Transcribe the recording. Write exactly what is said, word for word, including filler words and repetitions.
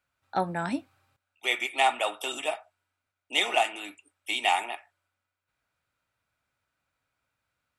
Ông nói, về Việt Nam đầu tư đó, nếu là người tị nạn đó,